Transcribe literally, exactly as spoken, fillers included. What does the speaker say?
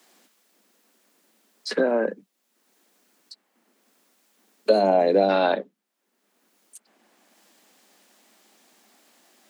ใช่ได้ได้